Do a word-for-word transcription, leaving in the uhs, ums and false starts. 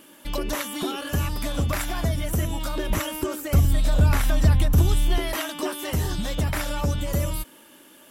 rap करूं बचकाने जैसे भूखा मैं बरसों से कर रहा जाके पूछने लड़कों से मैं क्या कर रहा हूँ तेरे